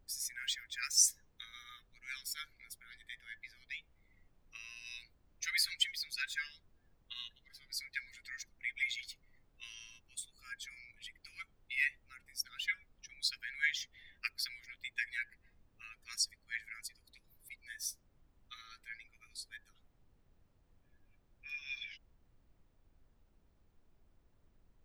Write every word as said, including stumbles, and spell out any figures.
že si našiel čas a podujal sa na správanie tejto epizódy. Čo by som, čím by som začal? Poprosil by som ťa možno trošku priblížiť poslucháčom, že kto je Martin Snašel, čomu sa venuješ, ako sa možno ty tak nejak klasifikuješ v rámci tohto fitness a tréningového sveta.